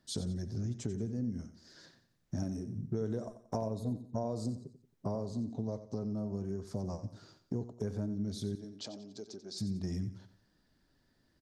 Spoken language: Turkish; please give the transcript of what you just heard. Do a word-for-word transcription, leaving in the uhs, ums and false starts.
Sosyal medyada hiç öyle demiyor. Yani böyle ağzın ağzın ağzın kulaklarına varıyor falan. Yok efendime söyleyeyim Çamlıca Tepesi'ndeyim.